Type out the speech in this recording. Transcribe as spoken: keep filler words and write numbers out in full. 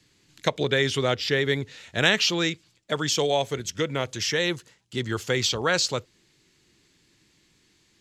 a couple of days without shaving. And actually, every so often, it's good not to shave. Give your face a rest. Let